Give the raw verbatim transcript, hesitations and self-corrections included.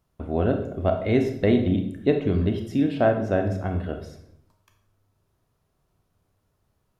wurde, war Ace Bailey irrtümlich Zielscheibe seines Angriffs.